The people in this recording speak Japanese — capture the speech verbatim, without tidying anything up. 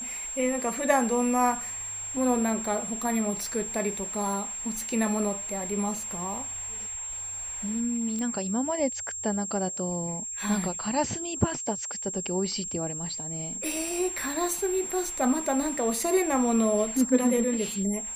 えー、なんか普段どんなものなんか他にも作ったりとか、お好きなものってありますか？うーん、なんか今まで作った中だと、なんかはい。カラスミパスタ作った時美味しいって言われましたね。えー、からすみパスタ、またなんかおしゃれなものを作られるんですね。